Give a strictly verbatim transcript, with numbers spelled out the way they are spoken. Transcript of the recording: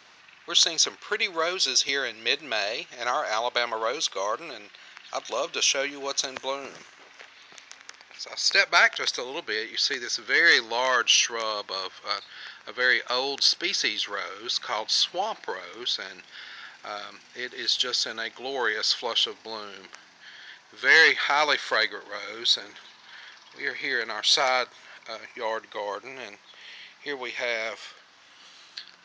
We're seeing some pretty roses here in mid-May in our Alabama rose garden, and I'd love to show you what's in bloom. So I'll step back just a little bit. You see this very large shrub of uh, a very old species rose called swamp rose, and um, it is just in a glorious flush of bloom. Very highly fragrant rose, and we are here in our side uh, yard garden, and here we have